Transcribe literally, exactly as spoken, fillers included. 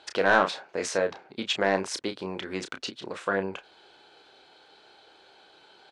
"Get out," they said, each man speaking to his particular friend.